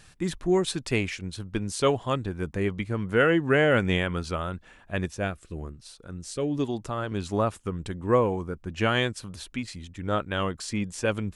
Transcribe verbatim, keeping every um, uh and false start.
These poor cetaceans have been so hunted that they have become very rare in the Amazon and its affluents, and so little time is left them to grow that the giants of the species do not now exceed seven